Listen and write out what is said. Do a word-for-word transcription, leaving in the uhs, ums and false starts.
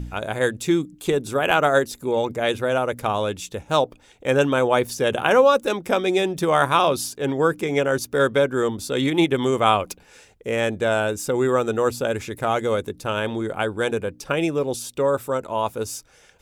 I hired two kids right out of art school, guys right out of college to help. And then my wife said, I don't want them coming into our house and working in our spare bedroom, so you need to move out. And uh, so we were on the north side of Chicago at the time. We, I rented a tiny little storefront office